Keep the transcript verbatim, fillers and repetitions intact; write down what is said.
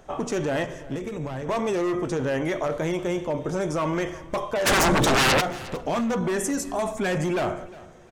पूछे जाएं, लेकिन वाइवा में जरूर पूछे जाएंगे और कहीं कहीं कंपटीशन एग्जाम में पक्का पूछा जाएगा। तो on the basis of flagella,